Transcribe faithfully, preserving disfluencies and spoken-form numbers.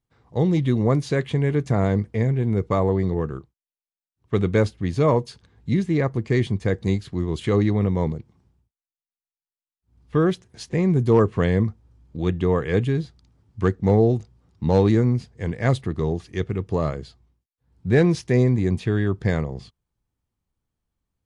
Only do one section at a time and in the following order. For the best results, use the application techniques we will show you in a moment. First, stain the door frame, wood door edges, brick mold, mullions, and astragals if it applies. Then stain the interior panels.